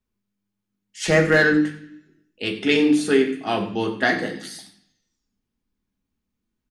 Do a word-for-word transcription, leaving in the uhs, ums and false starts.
Sheffield a clean sweep of both titles.